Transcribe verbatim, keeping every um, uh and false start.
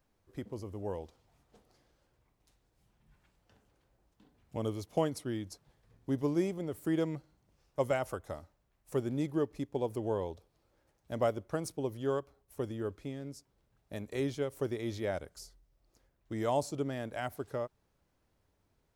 peoples of the world. One of his points reads, "We believe in the freedom of Africa for the Negro people of the world, and by the principle of Europe for the Europeans and Asia for the Asiatics. We also demand Africa